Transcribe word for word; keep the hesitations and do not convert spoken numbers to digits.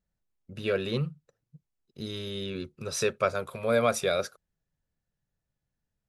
violín y no sé, pasan como demasiadas